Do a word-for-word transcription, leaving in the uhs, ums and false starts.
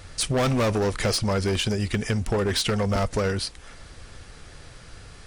It's one level of customization that you can import external map layers.